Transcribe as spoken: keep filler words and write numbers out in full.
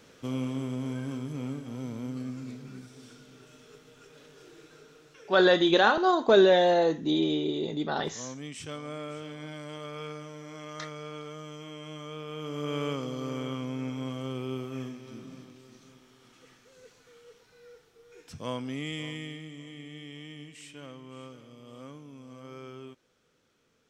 Quelle di grano o quelle di, di mais?